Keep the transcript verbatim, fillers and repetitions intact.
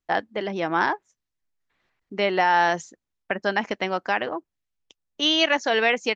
de las llamadas de las personas que tengo a cargo y resolver ciertas